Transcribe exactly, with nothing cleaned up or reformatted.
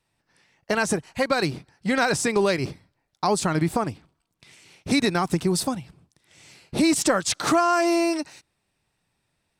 And I said, hey, buddy, you're not a single lady. I was trying to be funny. He did not think it was funny. He starts crying.